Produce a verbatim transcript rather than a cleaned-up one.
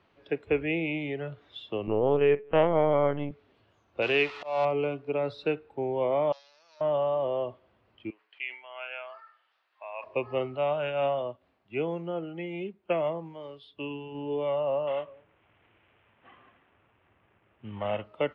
कबीर सुनो रे प्राणी परे काल ग्रस कुआ झूठी माया आप बंधाया जो नलनी प्राम सुआ। मरकट